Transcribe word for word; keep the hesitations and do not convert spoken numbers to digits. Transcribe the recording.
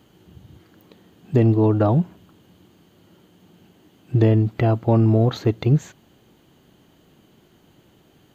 then go down, then tap on more settings,